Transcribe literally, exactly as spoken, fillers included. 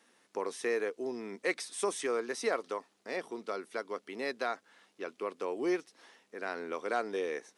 por ser un ex socio del Desierto, ¿eh? junto al Flaco Spinetta y al Tuerto Wirtz, eran los grandes